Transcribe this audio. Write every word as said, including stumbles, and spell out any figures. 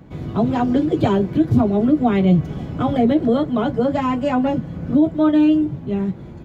Ông ông đứng cái chờ trước phòng ông nước ngoài này, ông này mới mở mở cửa ra, cái ông nói good morning, dạ.